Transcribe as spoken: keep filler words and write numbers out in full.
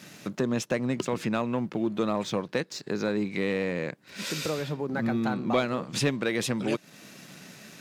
temes tècnics al final no hem pogut donar el sorteig, és a dir que... Sempre hagués pogut anar cantant. Mm, bueno, sempre haguéssim pogut.